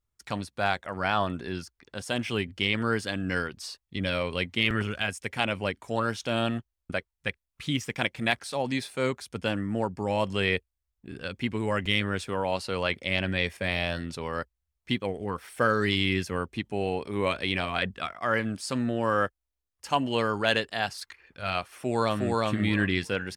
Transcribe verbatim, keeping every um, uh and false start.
comes back around is essentially gamers and nerds. You know, like gamers as the kind of like cornerstone, that the piece that kind of connects all these folks, but then more broadly, uh, people who are gamers who are also like anime fans or people or furries or people who uh, you know I, are in some more Tumblr, Reddit-esque uh, forum, forum communities that are just